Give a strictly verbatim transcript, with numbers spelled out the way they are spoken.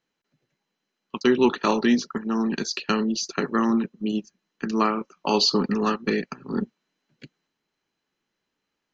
Other localities are known as Counties Tyrone, Meath and Louth, also in Lambay Island.